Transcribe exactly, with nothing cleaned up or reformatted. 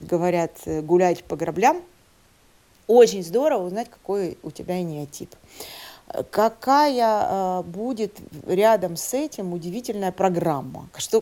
говорят, гулять по граблям, очень здорово узнать, какой у тебя энеотип. Какая будет рядом с этим удивительная программа, что